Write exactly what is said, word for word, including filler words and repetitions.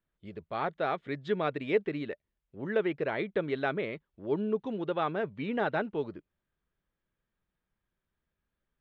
இது பார்த்தா ஃபிரிட்ஜ் மாதிரியே தெரியல, உள்ள வைக்கிற ஐட்டம் எல்லாமே ஒன்னுக்கும் உதவாம வீணா தான் போகுது.